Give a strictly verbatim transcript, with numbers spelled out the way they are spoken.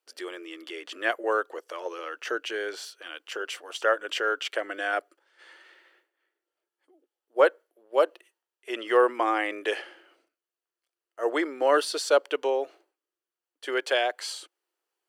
doing in the Engage network with all the other churches and a church. We're starting a church coming up. What, what in your mind, are we more susceptible to attacks